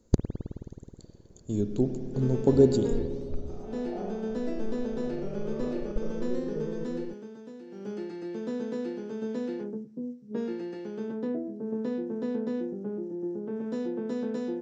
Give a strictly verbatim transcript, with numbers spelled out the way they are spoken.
ютуб ну погоди